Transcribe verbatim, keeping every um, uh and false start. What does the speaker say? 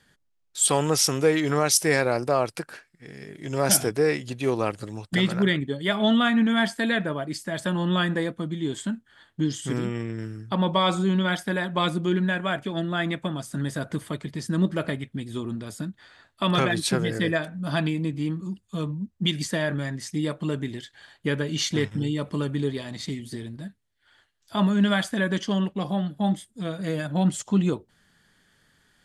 Sonrasında e, üniversiteye herhalde artık e, Ha, üniversitede gidiyorlardır muhtemelen. mecburen gidiyor. Ya online üniversiteler de var. İstersen online da yapabiliyorsun. Bir sürü. Hmm, Ama bazı üniversiteler, bazı bölümler var ki online yapamazsın. Mesela tıp fakültesinde mutlaka gitmek zorundasın. Ama tabii belki tabii evet. mesela hani ne diyeyim e, bilgisayar mühendisliği yapılabilir ya da Hı işletme hı. yapılabilir yani şey üzerinde. Ama üniversitelerde çoğunlukla home home e, e, homeschool yok.